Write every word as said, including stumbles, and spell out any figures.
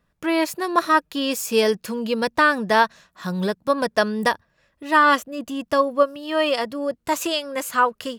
ꯄ꯭ꯔꯦꯁꯅ ꯃꯍꯥꯛꯀꯤ ꯁꯦꯜ ꯊꯨꯝꯒꯤ ꯃꯇꯥꯡꯗ ꯍꯪꯂꯛꯄ ꯃꯇꯝꯗ ꯔꯥꯖꯅꯤꯇꯤ ꯇꯧꯕ ꯃꯤꯑꯣꯏ ꯑꯗꯨ ꯇꯁꯦꯡꯅ ꯁꯥꯎꯈꯤ꯫